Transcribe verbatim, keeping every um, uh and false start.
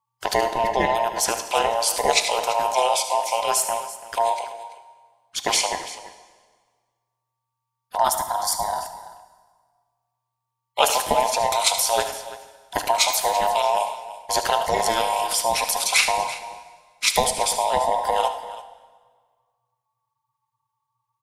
который помогли нам написать первые строчки этой надеюсь интересной книги. Спасибо. Классно происходит. Если в комнате не тушит свет, то включить свой мобильный, закрыть глаза и вслушаться в тишину, что сплошное звук говорит.